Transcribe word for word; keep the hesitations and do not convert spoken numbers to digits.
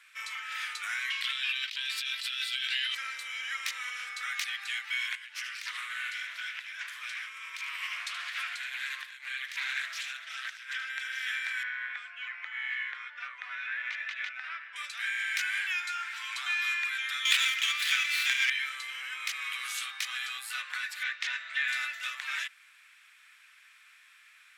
Хотят не отдавай.